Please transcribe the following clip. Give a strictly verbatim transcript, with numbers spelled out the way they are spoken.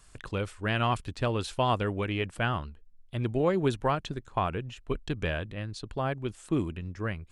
Cliff ran off to tell his father what he had found, and the boy was brought to the cottage, put to bed, and supplied with food and drink.